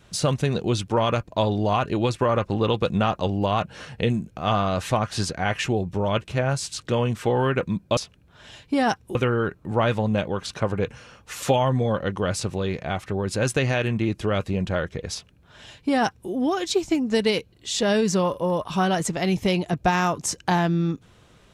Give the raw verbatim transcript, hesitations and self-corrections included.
something that was brought up a lot. It was brought up a little, but not a lot in uh, Fox's actual broadcasts going forward. Yeah. Other rival networks covered it far more aggressively afterwards, as they had indeed throughout the entire case. Yeah. What do you think that it shows or, or highlights, if anything, about um,